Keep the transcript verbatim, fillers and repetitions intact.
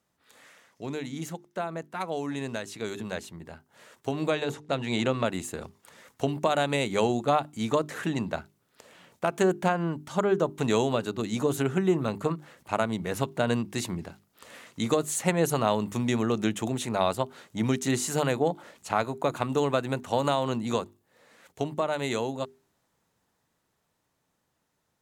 오늘 이 속담에 딱 어울리는 날씨가 요즘 날씨입니다. 봄 관련 속담 중에 이런 말이 있어요. 봄바람에 여우가 이것 흘린다. 따뜻한 털을 덮은 여우마저도 이것을 흘릴 만큼 바람이 매섭다는 뜻입니다. 이것 샘에서 나온 분비물로 늘 조금씩 나와서 이물질 씻어내고 자극과 감동을 받으면 더 나오는 이것. 봄바람에 여우가